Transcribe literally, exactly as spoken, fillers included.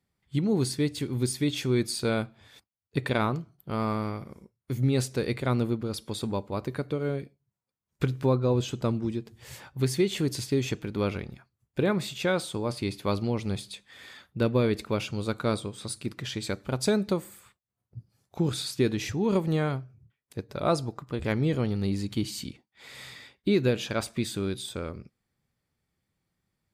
ему высвечивается экран вместо экрана выбора способа оплаты, который предполагалось, что там будет, высвечивается следующее предложение. Прямо сейчас у вас есть возможность добавить к вашему заказу со скидкой шестьдесят процентов курс следующего уровня, это азбука программирования на языке C. И дальше расписываются